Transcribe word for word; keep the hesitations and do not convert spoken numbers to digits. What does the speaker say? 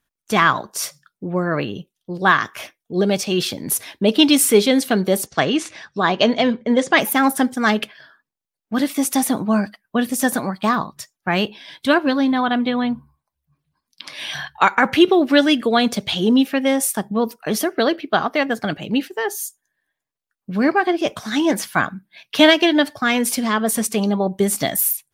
doubt, worry, lack, limitations, making decisions from this place, like, and, and, and this might sound something like, what if this doesn't work? What if this doesn't work out, right? Do I really know what I'm doing? Are, are people really going to pay me for this? Like, well, is there really people out there that's going to pay me for this? Where am I going to get clients from? Can I get enough clients to have a sustainable business?